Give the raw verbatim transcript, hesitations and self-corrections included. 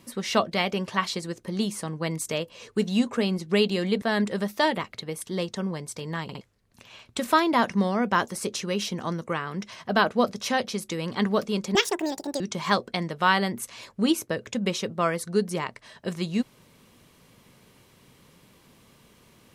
were shot dead in clashes with police on Wednesday, with Ukraine's Radio Liberty confirmed of a third activist late on Wednesday night. To find out more about the situation on the ground, about what the church is doing and what the international community can do to help end the violence, we spoke to Bishop Boris Gudziak of the U